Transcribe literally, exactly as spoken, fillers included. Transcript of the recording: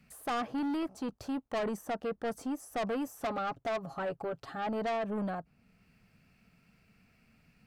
साहिलले चिठी पढिसकेपछि सबै समाप्त भएको ठानेर रुन